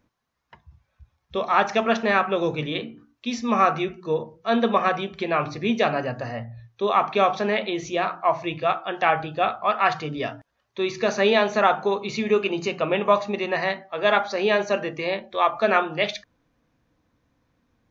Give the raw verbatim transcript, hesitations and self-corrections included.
तो आज का प्रश्न है आप लोगों के लिए, किस महाद्वीप को अंध महाद्वीप के नाम से भी जाना जाता है? तो आपके ऑप्शन है एशिया, अफ्रीका, अंटार्कटिका और ऑस्ट्रेलिया। तो इसका सही आंसर आपको इसी वीडियो के नीचे कमेंट बॉक्स में देना है। अगर आप सही आंसर देते हैं तो आपका नाम नेक्स्ट